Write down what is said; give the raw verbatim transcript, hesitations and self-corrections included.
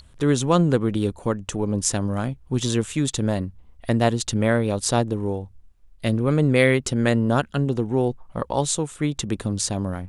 There is one liberty accorded to women samurai, which is refused to men, and that is to marry outside the rule. And women married to men not under the rule are also free to become samurai.